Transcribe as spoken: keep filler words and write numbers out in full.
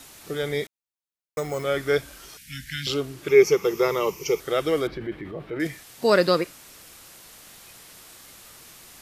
Poljani, imamo negde, kažem, tridesetak dana od početka radova da će biti gotovi. Pored ovih